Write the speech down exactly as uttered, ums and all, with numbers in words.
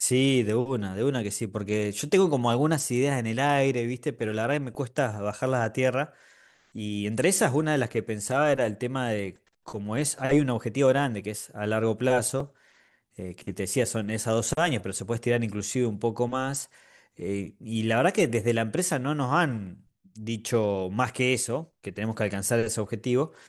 Sí, de una, de una que sí, porque yo tengo como algunas ideas en el aire, ¿viste? Pero la verdad que me cuesta bajarlas a tierra. Y entre esas, una de las que pensaba era el tema de cómo es, hay un objetivo grande que es a largo plazo, eh, que te decía son esas dos años, pero se puede estirar inclusive un poco más. Eh, y la verdad que desde la empresa no nos han dicho más que eso, que tenemos que alcanzar ese objetivo.